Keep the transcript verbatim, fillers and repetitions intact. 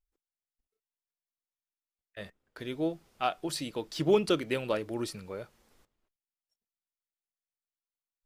네. 그리고 아 혹시 이거 기본적인 내용도 아예 모르시는 거예요?